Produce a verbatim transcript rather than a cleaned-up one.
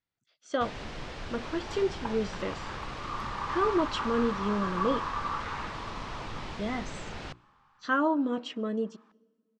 So, my question to you is this. How much money do you want to make? Yes. How much money do